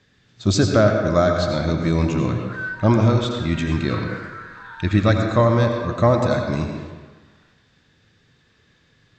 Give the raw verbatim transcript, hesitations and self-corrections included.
So sit back, relax, and I hope you'll enjoy. I'm the host, Eugene Gill. If you'd like to comment or contact me,